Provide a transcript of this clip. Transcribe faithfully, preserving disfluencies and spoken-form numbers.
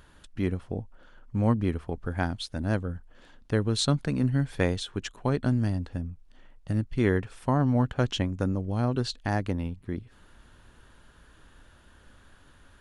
Beautiful, more beautiful perhaps than ever, there was something in her face which quite unmanned him, and appeared far more touching than the wildest agony grief.